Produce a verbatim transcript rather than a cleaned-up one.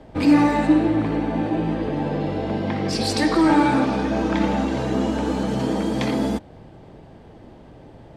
Again, so stick around.